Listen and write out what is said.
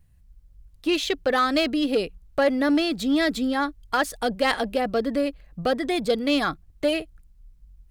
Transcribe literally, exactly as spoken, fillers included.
किश पराने बी हे पर नमें जि'यां जि'यां अस अग्गै अग्गै बधदे बधदे जन्ने आं ते